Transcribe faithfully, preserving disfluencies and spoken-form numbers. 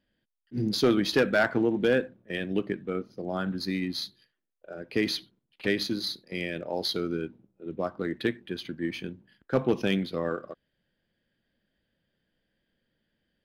So as we step back a little bit and look at both the Lyme disease uh, case cases and also the, the black-legged tick distribution, a couple of things are, are